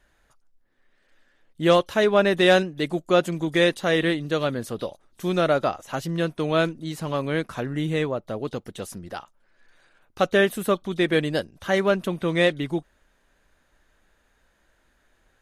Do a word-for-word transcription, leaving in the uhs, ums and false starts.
이어 타이완에 대한 미국과 중국의 차이를 인정하면서도 두 나라가 사십 년 동안 이 상황을 관리해왔다고 덧붙였습니다. 파텔 수석 부대변인은 타이완 총통의 미국